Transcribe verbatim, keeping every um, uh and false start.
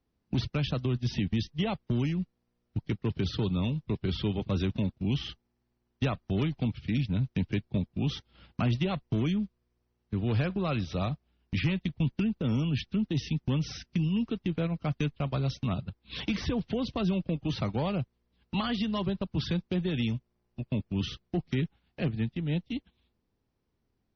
os prestadores de serviço de apoio, porque professor não, professor vou fazer concurso, de apoio, como fiz, né? Tem feito concurso, mas de apoio, eu vou regularizar gente com trinta anos, trinta e cinco anos, que nunca tiveram carteira de trabalho assinada. E que se eu fosse fazer um concurso agora, mais de noventa por cento perderiam o concurso. Porque, evidentemente,